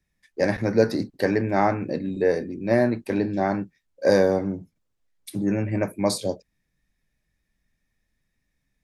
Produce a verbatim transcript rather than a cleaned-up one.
يعني احنا دلوقتي اتكلمنا عن ال- لبنان، اتكلمنا عن آم، اليونان هنا في مصر.